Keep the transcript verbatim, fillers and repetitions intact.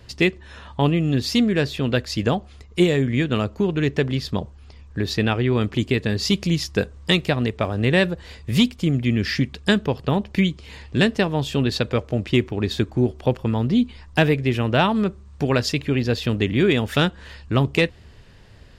en une simulation d'accident et a eu lieu dans la cour de l'établissement. Le scénario impliquait un cycliste incarné par un élève, victime d'une chute importante, puis l'intervention des sapeurs-pompiers pour les secours proprement dits, avec des gendarmes pour la sécurisation des lieux, et enfin l'enquête